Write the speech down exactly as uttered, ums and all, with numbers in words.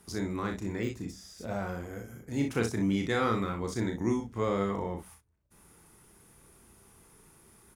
in the nineteen eighties, uh, interest in media, and I was in a group uh, of